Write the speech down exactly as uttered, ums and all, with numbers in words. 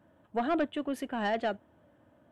वहाँ बच्चों को सिखाया जाता